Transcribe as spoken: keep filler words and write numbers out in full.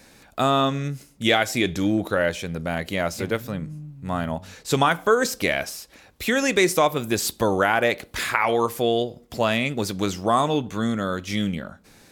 Um, yeah, I see a dual crash in the back. Yeah, so definitely Meinl. So my first guess, purely based off of this sporadic, powerful playing, was was Ronald Bruner Junior